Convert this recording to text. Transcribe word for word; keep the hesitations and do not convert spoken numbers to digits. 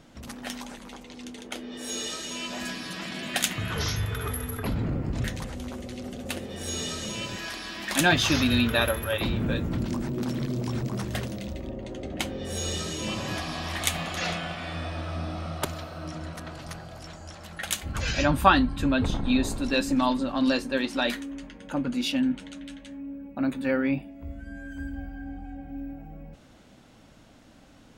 I know I should be doing that already, but... I don't find too much use to decimals unless there is like competition on a category.